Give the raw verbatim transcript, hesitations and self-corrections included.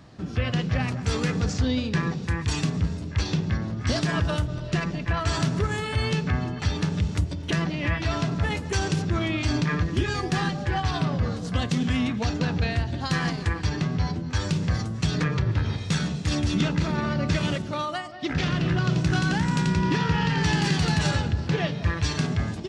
Better Jack the Ripper scene. It was a technicolor dream. Can you hear your victim scream? You want yours, but you leave what's left behind. You're trying to cut it, crawl it, you've got it all started. You're ready to spit.